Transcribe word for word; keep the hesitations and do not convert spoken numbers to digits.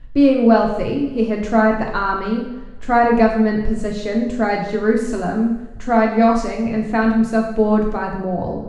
Being wealthy, he had tried the army, tried a government position, tried Jerusalem, tried yachting, and found himself bored by them all.